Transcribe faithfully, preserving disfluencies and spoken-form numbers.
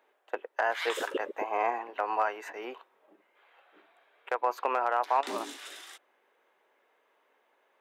चलिए ऐसे कर लेते हैं, लंबाई सही। क्या बॉस को मैं हरा पाऊंगा?